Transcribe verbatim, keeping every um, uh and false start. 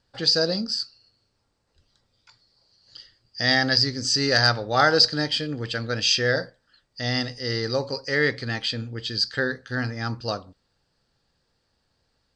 settings. And as you can see, I have a wireless connection, which I'm going to share, and a local area connection, which is cur currently unplugged.